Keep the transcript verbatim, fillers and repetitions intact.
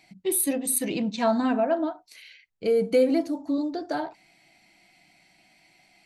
Bir sürü bir sürü imkanlar var ama e, devlet okulunda da